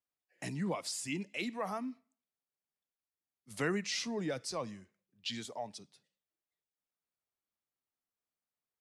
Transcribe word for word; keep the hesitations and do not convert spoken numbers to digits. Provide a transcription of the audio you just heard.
and you have seen Abraham? Very truly I tell you, Jesus answered,